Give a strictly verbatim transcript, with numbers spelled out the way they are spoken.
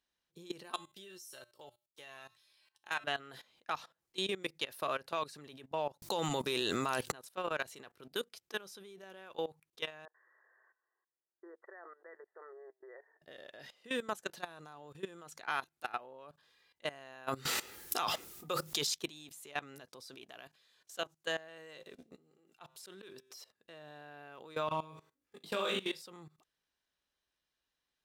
i rampljuset och eh, även, ja, det är ju mycket företag som ligger bakom och vill marknadsföra sina produkter och så vidare, och eh, det är trender liksom i eh, hur man ska träna och hur man ska äta, och eh, ja, böcker skrivs i ämnet och så vidare. Så att eh, absolut. Eh, och jag, jag är ju som